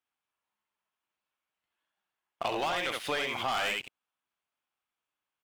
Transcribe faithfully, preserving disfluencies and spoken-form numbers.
A line of flame high